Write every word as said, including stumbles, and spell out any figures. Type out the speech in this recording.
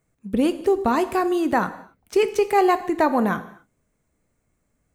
Brake ᱫᱚ ᱵᱟᱭ ᱠᱟᱹᱢᱤᱭᱮᱫᱟ᱾ ᱪᱮᱫ ᱪᱮᱠᱟᱭ ᱞᱟᱹᱠᱛᱤ ᱛᱟᱵᱚᱱᱟ?